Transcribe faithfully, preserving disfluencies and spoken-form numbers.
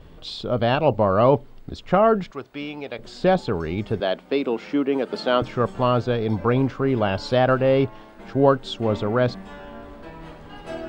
of Attleboro is charged with being an accessory to that fatal shooting at the South Shore Plaza in Braintree last Saturday. Schwartz was arrested.